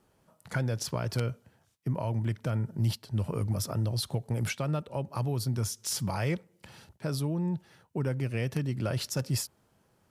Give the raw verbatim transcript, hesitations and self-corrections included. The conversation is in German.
kann der zweite im Augenblick dann nicht noch irgendwas anderes gucken. Im Standard-Abo sind es zwei Personen oder Geräte, die gleichzeitig